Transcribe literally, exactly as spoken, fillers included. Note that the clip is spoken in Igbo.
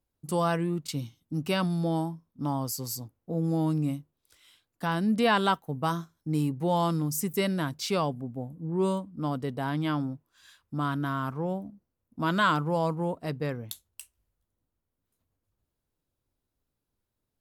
ntụgharị uche nke mmụọ na ọzụzụ onwe onye ka ndị Alakụba na-ebu ọnụ site na chi ọbụbọ ruo n'ọdịda anyanwụ ma na-arụ ma na-arụ ọrụ ebere.